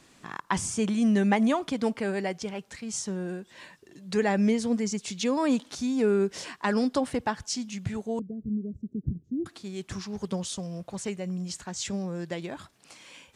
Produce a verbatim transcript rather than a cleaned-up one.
à Céline Magnan, qui est donc euh, la directrice euh, de la Maison des étudiants et qui euh, a longtemps fait partie du bureau d'Art Université Culture, qui est toujours dans son conseil d'administration euh, d'ailleurs.